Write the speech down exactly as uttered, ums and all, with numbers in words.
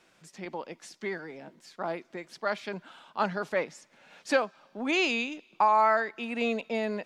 table experience, right? The expression on her face. So we are eating in